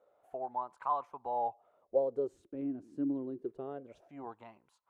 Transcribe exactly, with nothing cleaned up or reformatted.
four months. College football, while it does span a similar length of time, there's fewer games.